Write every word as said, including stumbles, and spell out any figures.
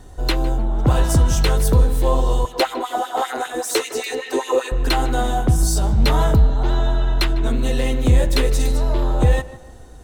Пальцем жмет свой фоллоу дама, она сидит у экрана сама, но мне лень ей ответить.